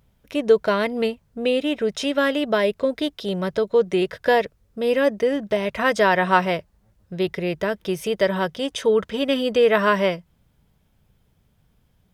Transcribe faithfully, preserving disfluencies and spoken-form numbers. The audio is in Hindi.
कि दुकान में मेरी रुचि वाली बाइकों की कीमतों को देखकर मेरा दिल बैठा जा रहा है। विक्रेता किसी तरह की छूट भी नहीं दे रहा है।